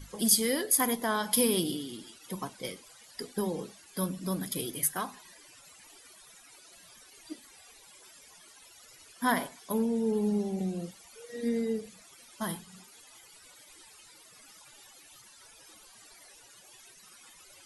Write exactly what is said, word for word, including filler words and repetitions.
移住された経緯とかってどどうどどんな経緯ですか？はい。おー。へー。はい。